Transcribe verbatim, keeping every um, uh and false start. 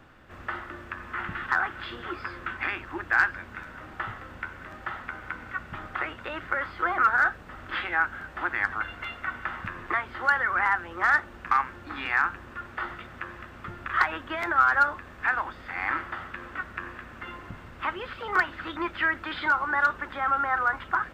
I like cheese. Hey, who doesn't? Great day for a swim, huh? Yeah, whatever. Nice weather we're having, huh? Um, yeah. Hi again, Otto. Hello, Sam. Have you seen my signature edition all-metal Pajama Man lunchbox?